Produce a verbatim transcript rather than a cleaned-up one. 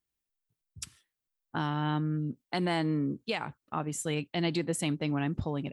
Um, and then, yeah, obviously, and I do the same thing when I'm pulling it